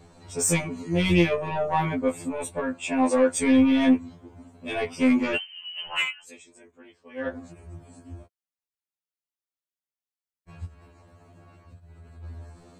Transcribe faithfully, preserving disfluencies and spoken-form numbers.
This thing may need a little alignment, but for the most part, channels are tuning in, and I can get stations in pretty clear.